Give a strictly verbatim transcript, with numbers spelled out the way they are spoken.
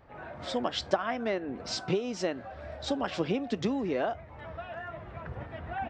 So much time and space and so much for him to do here.